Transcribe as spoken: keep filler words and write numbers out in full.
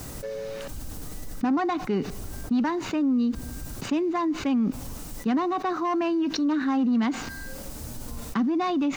まもなくにばん線に仙山線山形方面行きが入ります。危ないです